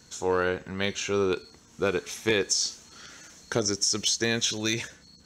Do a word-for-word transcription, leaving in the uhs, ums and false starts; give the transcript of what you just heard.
for it and make sure that, that it fits, because it's substantially